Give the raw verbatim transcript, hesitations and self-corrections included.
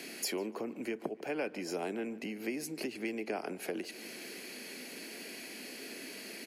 konnten wir Propeller designen, die wesentlich weniger anfällig